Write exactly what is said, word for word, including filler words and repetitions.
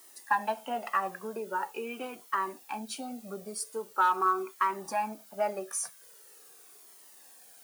conducted at Gudiva yielded an ancient Buddhist stupa, mount and Jain relics.